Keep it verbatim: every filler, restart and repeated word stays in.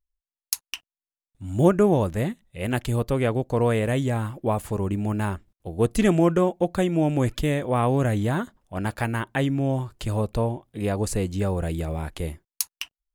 Mũndũ wothe ena kĩhoto gĩa gũkorwo e raia wa bũrũri mũna. Gũtirĩ mũndũ ũkaimwo mweke wa ũraiya ona kana aimwo kĩhoto gĩa gũcenjia ũraiya wake.